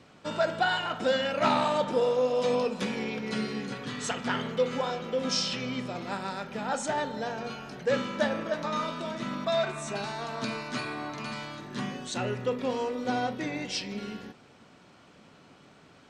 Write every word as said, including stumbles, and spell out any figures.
Per Paperopoli, saltando quando usciva la casella del terremoto in borsa, un salto con la bici